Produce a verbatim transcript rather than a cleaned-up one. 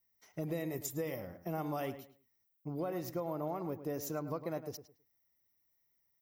And then it's there. And I'm like, what is going on with this? And I'm looking at this